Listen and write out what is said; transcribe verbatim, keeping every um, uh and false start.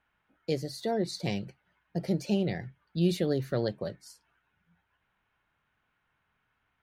is a storage tank, a container, usually for liquids.